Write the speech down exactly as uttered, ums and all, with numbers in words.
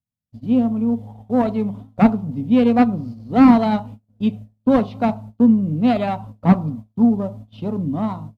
землю ходим, как в двери вокзала, и точка туннеля, как дуло черна.